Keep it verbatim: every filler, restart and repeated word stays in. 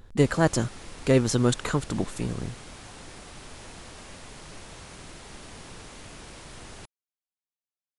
Their clatter gave us a most comfortable feeling.